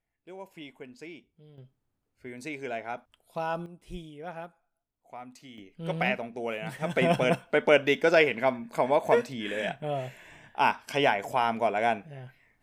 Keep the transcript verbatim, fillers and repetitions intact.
เรียกว่า frequency อืม frequency คืออะไรครับความถี่ป่ะครับความถี่ก็แปลตรงตัวเลยนะถ้าไปเปิดไปเปิดดิกก็จะเห็นคำคำว่าความถี่เลยอ่ะเอออ่ะขยายความก่อนแล้วกัน